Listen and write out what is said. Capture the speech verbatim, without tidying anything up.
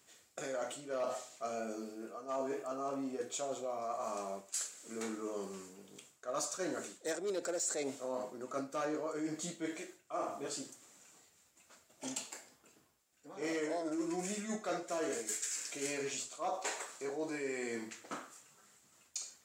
Aquí là, on avait charge à le Calastren aqui. Hermine Calastren. Oh, une cantaire, un type ah merci. Et le milieu cantaire qui est enregistré, era de